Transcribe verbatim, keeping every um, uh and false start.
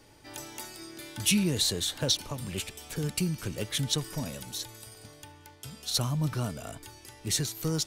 G S S has published thirteen collections of poems. Samagana is his first